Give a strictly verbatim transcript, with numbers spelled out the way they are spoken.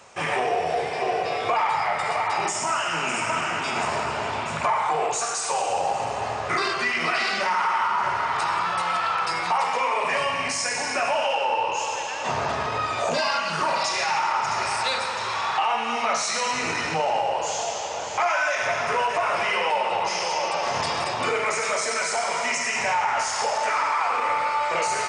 Bajo sexto, Rudy Reina. Acordeón y segunda voz, Juan Rocha. Animación y ritmos, Alejandro Barrios. Representaciones artísticas, Cocar.